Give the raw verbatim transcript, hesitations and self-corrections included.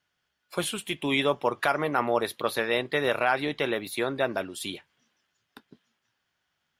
Fue sustituido por Carmen Amores procedente de Radio y Televisión de Andalucía.